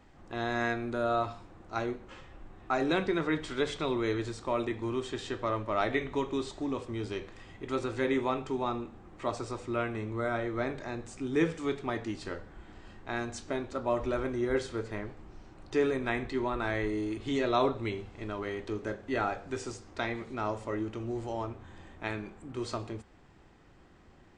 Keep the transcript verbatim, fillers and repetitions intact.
and uh, I I learnt in a very traditional way, which is called the Guru Shishya Parampara. I didn't go to a school of music. It was a very one-to-one process of learning where I went and lived with my teacher and spent about eleven years with him till in ninety-one I he allowed me in a way to that yeah this is time now for you to move on and do something.